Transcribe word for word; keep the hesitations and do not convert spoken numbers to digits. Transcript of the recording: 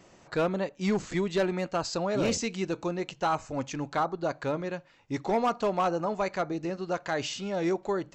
câmera e o fio de alimentação elétrica. E em seguida conectar a fonte no cabo da câmera, e como a tomada não vai caber dentro da caixinha, eu cortei